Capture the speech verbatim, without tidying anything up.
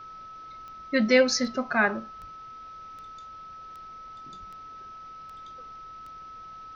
Eu devo ser tocado.